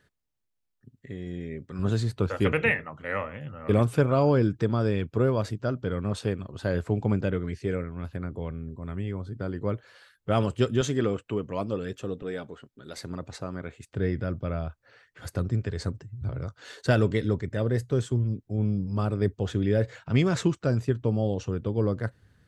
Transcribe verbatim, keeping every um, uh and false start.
Eh, pero no sé si esto es cierto. G P T no creo, ¿eh? No, que lo han cerrado el tema de pruebas y tal, pero no sé. No, o sea, fue un comentario que me hicieron en una cena con, con amigos y tal y cual. Pero vamos, yo, yo sí que lo estuve probando. Lo he hecho el otro día, pues la semana pasada me registré y tal para... Bastante interesante, la verdad. O sea, lo que, lo que te abre esto es un, un mar de posibilidades. A mí me asusta en cierto modo, sobre todo con lo que has